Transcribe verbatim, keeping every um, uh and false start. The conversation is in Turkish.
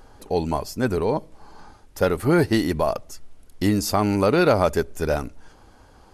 olmaz. Nedir o? Terfih-i ibad. İnsanları rahat ettiren,